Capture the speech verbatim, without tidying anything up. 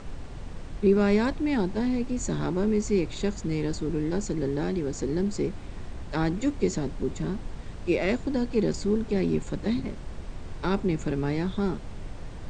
روایات میں آتا ہے کہ صحابہ میں سے ایک شخص نے رسول اللہ صلی اللہ علیہ وسلم سے تعجب کے ساتھ پوچھا کہ اے خدا کے رسول، کیا یہ فتح ہے؟ آپ نے فرمایا ہاں۔